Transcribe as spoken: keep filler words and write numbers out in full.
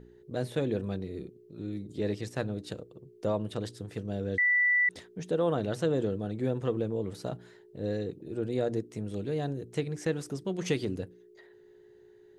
Ben söylüyorum hani e, gerekirse hani ça- devamlı çalıştığım firmaya ver. Müşteri onaylarsa veriyorum. Hani güven problemi olursa e, ürünü iade ettiğimiz oluyor. Yani teknik servis kısmı bu şekilde.